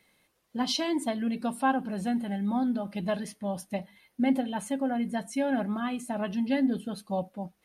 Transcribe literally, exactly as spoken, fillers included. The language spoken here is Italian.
La scienza è l'unico faro presente nel mondo che dà risposte, mentre la secolarizzazione ormai sta raggiungendo il suo scopo.